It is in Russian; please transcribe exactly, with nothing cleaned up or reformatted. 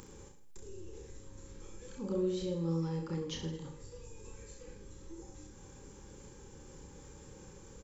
Грузия, малая кончали.